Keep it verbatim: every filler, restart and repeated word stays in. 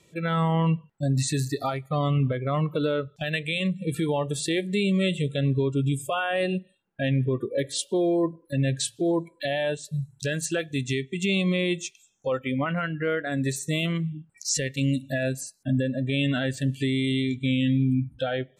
background, and this is the icon background color. And again, if you want to save the image, you can go to the file and go to export and export as, then select the J P G image forty-one hundred and the same setting as, and then again I simply again type